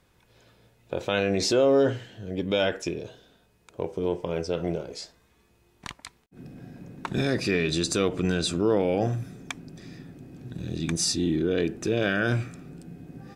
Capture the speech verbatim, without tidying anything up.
If I find any silver, I'll get back to you. Hopefully we'll find something nice. Okay, just open this roll. As you can see right there,